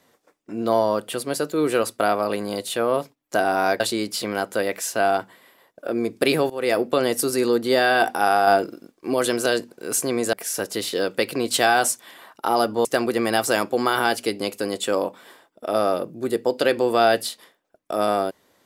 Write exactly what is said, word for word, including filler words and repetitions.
No, čo sme sa tu už rozprávali niečo, tak žičím na to, jak sa mi prihovoria úplne cudzí ľudia a môžem za, s nimi za sa tiež pekný čas, alebo tam budeme navzájom pomáhať, keď niekto niečo uh, bude potrebovať. Uh,